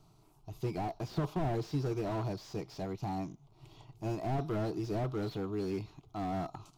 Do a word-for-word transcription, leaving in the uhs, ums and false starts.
I think I, so far it seems like they all have six every time. And Abra, these Abras are really uh,